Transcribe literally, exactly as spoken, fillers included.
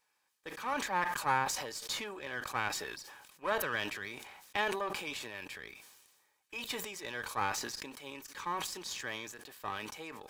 The contract class has two inner classes, weather entry and location entry. Each of these inner classes contains constant strings that define tables.